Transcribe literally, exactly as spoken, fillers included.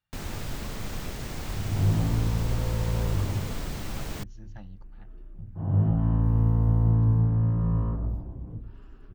粉丝在一块。